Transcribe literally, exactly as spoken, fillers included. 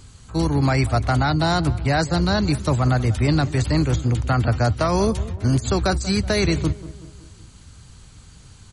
Roa maheva tanàna no biazana ny fitaovana lehibe nampiasain'ireo mpitrandraka tao ny tsoka tsy hita ireto